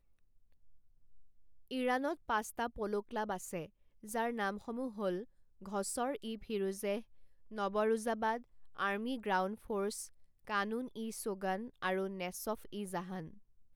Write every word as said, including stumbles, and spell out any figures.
ইৰাণত পাঁচটা প'ল' ক্লাব আছে, যাৰ নামসমূহ হ'ল ঘছৰ ই Firuzeh, Nowruzabad, army ground force, কানুন ই চোগান আৰু নেছফ ই জাহান।